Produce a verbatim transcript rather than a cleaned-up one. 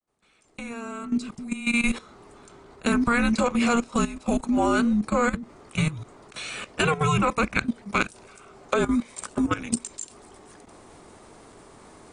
and we, and Brandon taught me how to play Pokemon card game, and I'm really not that good, but I'm, I'm learning.